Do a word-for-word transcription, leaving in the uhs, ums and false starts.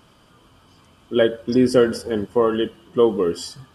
Like lizards and four-leaf clovers.